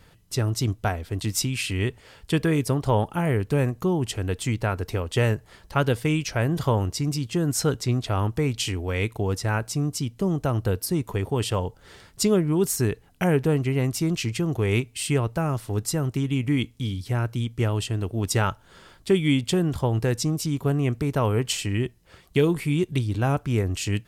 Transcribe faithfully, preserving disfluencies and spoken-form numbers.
将近 百分之七十， 这对总统埃尔段构成了巨大的挑战。他的非传统经济政策经常被指为国家经济动荡的罪魁祸首。尽管如此，埃尔段仍然坚持认为需要大幅降低利率，以压低飙升的物价。这与正统的经济观念背道而驰。由于里拉贬值，